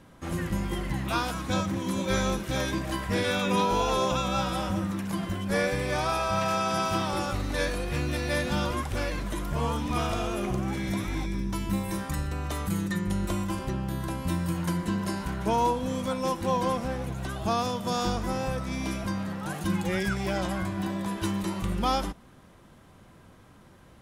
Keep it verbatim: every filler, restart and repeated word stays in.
Hawaii, eia, ma